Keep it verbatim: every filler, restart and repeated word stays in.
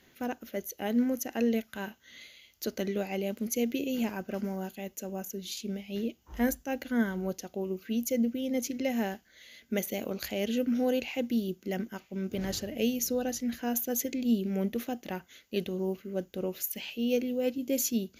فرأفت المتألقة تطل على متابعيها عبر مواقع التواصل الاجتماعي انستغرام وتقول في تدوينة لها: مساء الخير جمهوري الحبيب، لم أقم بنشر أي صورة خاصة لي منذ فترة لظروفي والظروف الصحية لوالدتي،